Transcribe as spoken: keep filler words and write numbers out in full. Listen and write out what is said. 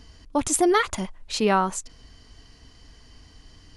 "What is the matter?" she asked.